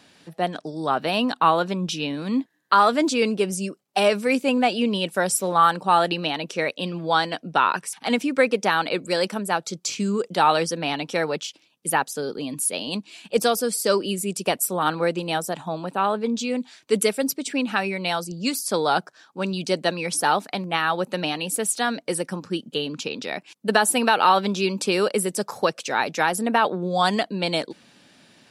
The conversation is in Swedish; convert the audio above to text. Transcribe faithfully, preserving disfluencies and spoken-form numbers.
I've been loving Olive and June. Olive and June gives you everything that you need for a salon-quality manicure in one box. And if you break it down, it really comes out to two dollars a manicure, which is absolutely insane. It's also so easy to get salon-worthy nails at home with Olive and June. The difference between how your nails used to look when you did them yourself and now with the Mani system is a complete game changer. The best thing about Olive and June, too, is it's a quick dry. Dries in about one minute.